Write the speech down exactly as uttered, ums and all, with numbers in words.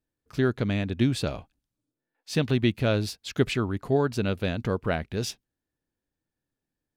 clear command to do so, simply because Scripture records an event or practice,